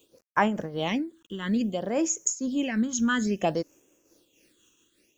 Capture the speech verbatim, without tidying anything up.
any rere any, la nit de Reis sigui la més màgica de